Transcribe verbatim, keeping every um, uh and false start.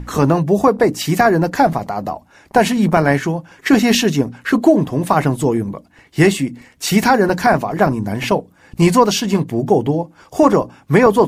可能不会被其他人的看法打倒，但是一般来说，这些事情是共同发生作用的。也许其他人的看法让你难受，你做的事情不够多，或者没有做